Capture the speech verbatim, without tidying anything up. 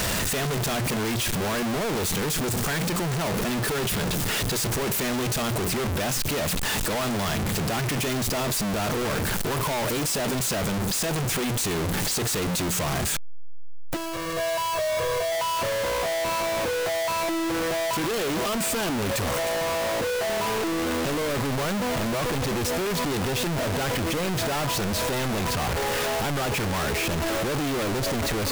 Family Talk can reach more and more listeners with practical help and encouragement. To support Family Talk with your best gift, go online to d r james dobson dot org or call eight seven seven, seven three two, six eight two five. Today on Family Talk. Hello everyone, and welcome to this Thursday edition of Doctor James Dobson's Family Talk. I'm Roger Marsh, and whether you are listening to us